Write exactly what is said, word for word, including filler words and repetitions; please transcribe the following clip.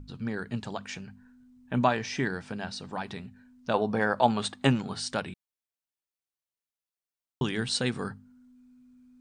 of mere intellection, and by a sheer finesse of writing that will bear almost endless study. Peculiar savor.